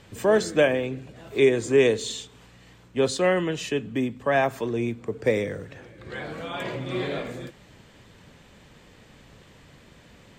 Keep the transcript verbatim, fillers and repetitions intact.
First thing is this. Your sermon should be prayerfully prepared.